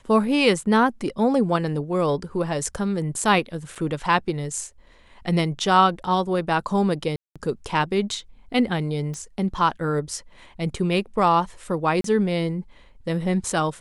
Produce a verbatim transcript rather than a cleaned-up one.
For he is not the only one in the world who has come in sight of the fruit of happiness, and then jogged all the way back home again to cook cabbage and onions and pot herbs, and to make broth for wiser men than himself